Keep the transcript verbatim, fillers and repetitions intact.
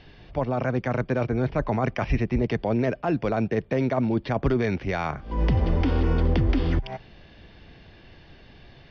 Por la red de carreteras de nuestra comarca, si se tiene que poner al volante, tenga mucha prudencia.